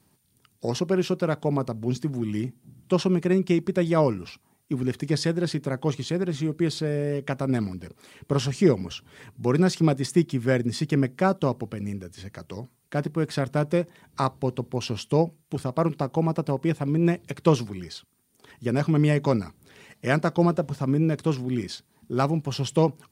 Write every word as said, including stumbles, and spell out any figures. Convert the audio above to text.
Όσο περισσότερα κόμματα μπουν στη Βουλή, τόσο μικραίνει και η πίτα για όλους. Οι βουλευτικές έδρες, οι τριακόσιες έδρες οι οποίες ε, κατανέμονται. Προσοχή όμως, μπορεί να σχηματιστεί η κυβέρνηση και με κάτω από πενήντα τοις εκατό, κάτι που εξαρτάται από το ποσοστό που θα πάρουν τα κόμματα τα οποία θα μείνουν εκτός Βουλής. Για να έχουμε μια εικόνα, εάν τα κόμματα που θα μείνουν εκτός Βουλής λάβουν ποσοστό